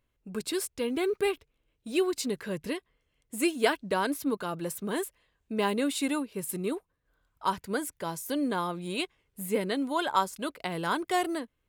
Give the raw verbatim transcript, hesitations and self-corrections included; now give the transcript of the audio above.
بہٕ چھس ٹینٛڈین پٮ۪ٹھ یہ وٕچھنہٕ خٲطرٕ ز یتھ ڈانس مقابلس منٛز میٛانیو شُرٮ۪و حصہٕ نیُو اتھ منٛز کس سنٛد ناو ییہِ زینن وول آسنک اعلان کرنہٕ۔